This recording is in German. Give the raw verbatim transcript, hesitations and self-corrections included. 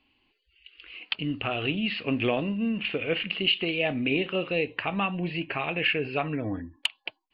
In Paris und London veröffentlichte er mehrere kammermusikalische Sammlungen.